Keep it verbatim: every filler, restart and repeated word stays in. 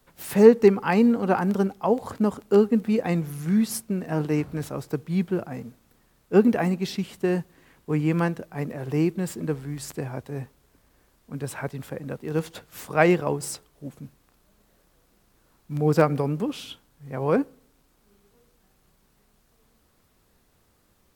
Fällt dem einen oder anderen auch noch irgendwie ein Wüstenerlebnis aus der Bibel ein? Irgendeine Geschichte, wo jemand ein Erlebnis in der Wüste hatte und das hat ihn verändert. Ihr dürft frei rausrufen. Mose am Dornbusch, jawohl.